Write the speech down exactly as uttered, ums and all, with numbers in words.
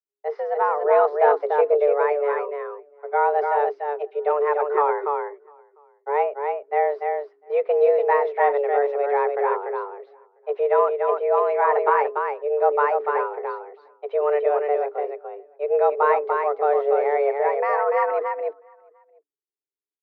This is about real stuff that you can do right now, regardless of if you don't have a car. Right? Right? There's, there's, you can use Batch Driven to virtually drive for dollars. If you don't, if you only ride a bike, you can go bike for dollars. If you want to do it physically, you can go bike to foreclosure in the area. If you're like, man, I don't have any